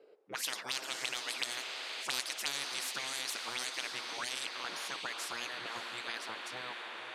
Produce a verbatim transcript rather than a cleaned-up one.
Which is right ahead over here. So I can tell you these stories are really going to be great. I'm super excited. I hope you guys are too.